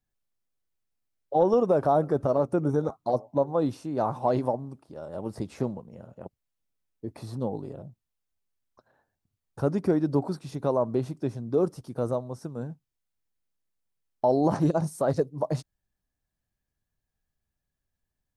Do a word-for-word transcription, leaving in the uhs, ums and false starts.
Olur da kanka taraftarın üzerine atlama işi ya hayvanlık ya. Ya bu seçiyorum bunu ya. Ya öküzün oğlu ya. Kadıköy'de dokuz kişi kalan Beşiktaş'ın dört iki kazanması mı? Allah ya Silent Maç.